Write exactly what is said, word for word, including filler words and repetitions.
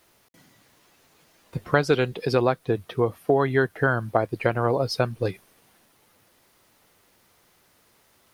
The President is elected to a four-year term by the General Assembly.